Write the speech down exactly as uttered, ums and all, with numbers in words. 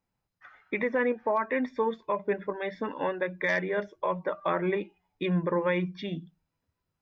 It is an important source of information on the careers of the early Imbrici.